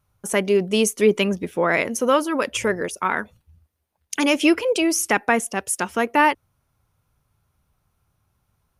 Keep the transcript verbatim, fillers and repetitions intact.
I do these three things before it. And so those are what triggers are. And if you can do step-by-step stuff like that,